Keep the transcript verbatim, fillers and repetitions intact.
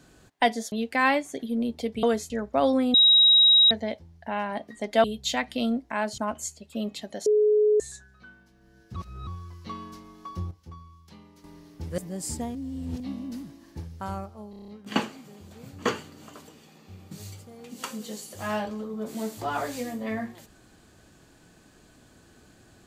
I just, you guys, you need to be, as you're rolling, that uh, the dough be checking as not sticking to the the same our old and just add a little bit more flour here and there.